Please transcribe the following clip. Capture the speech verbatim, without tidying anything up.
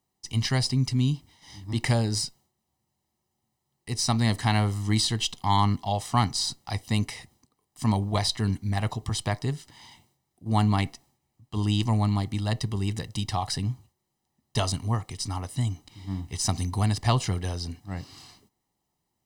interesting to me mm-hmm. because it's something I've kind of researched on all fronts. I think from a Western medical perspective, one might believe or one might be led to believe that detoxing doesn't work. It's not a thing. Mm-hmm. It's something Gwyneth Paltrow does. And right.